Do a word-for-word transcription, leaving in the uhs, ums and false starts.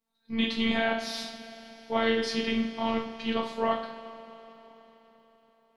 Knitting hats while sitting on a pile of rock.